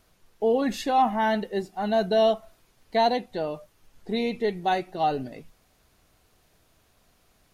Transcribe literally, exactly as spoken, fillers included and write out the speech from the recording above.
Old Sharehand is another character created by Karl May.